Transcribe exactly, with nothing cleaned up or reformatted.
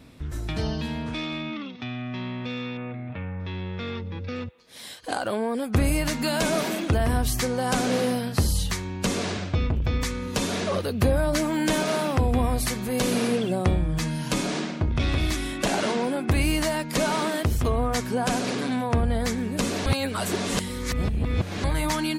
I don't wanna be the girl who laughs the loudest, or the girl who never wants to be alone. I don't wanna be that call at four o'clock in the morning. I mean, only one you